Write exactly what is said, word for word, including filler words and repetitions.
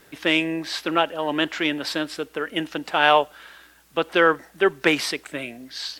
things. They're not elementary in the sense that they're infantile, but they're they're basic things.